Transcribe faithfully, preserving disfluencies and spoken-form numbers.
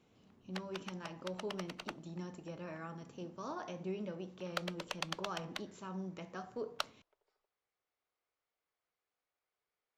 you know we can like go home and eat dinner together around the table, and during the weekend we can go out and eat some better food